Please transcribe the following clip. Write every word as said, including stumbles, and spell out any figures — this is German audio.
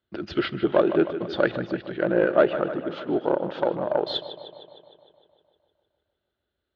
Inzwischen bewaldet und zeichnen sich durch eine reichhaltige Flora und Fauna aus.